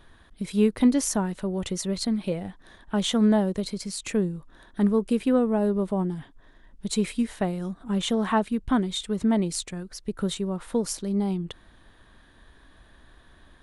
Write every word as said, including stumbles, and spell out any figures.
If you can decipher what is written here, I shall know that it is true, and will give you a robe of honour. But if you fail, I shall have you punished with many strokes, because you are falsely named."